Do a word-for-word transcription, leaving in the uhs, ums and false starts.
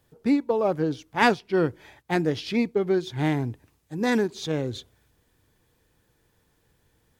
people of his pasture and the sheep of his hand. And then it says,